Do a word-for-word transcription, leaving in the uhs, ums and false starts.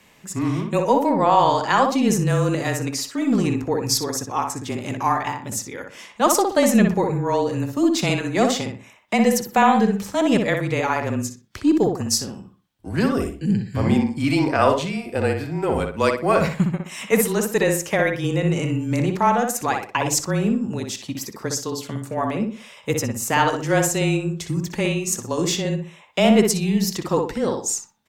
Mm-hmm. Now, overall, algae is known as an extremely important source of oxygen in our atmosphere. It also plays an important role in the food chain of the ocean and is found in plenty of everyday items people consume. Really? Mm-hmm. I mean, eating algae, and I didn't know it. Like what? It's listed as carrageenan in many products, like ice cream, which keeps the crystals from forming. It's in salad dressing, toothpaste, lotion, and it's used to coat pills.